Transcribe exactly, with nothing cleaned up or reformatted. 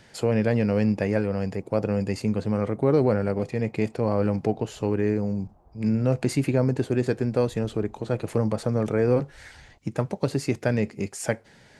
Pasó en el año noventa y algo, noventa y cuatro, noventa y cinco, si mal no recuerdo. Bueno, la cuestión es que esto habla un poco sobre un, no específicamente sobre ese atentado, sino sobre cosas que fueron pasando alrededor. Y tampoco sé si es tan ex- exacto.